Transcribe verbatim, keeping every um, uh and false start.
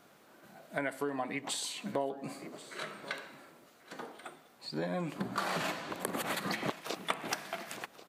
enough room on each bolt. So then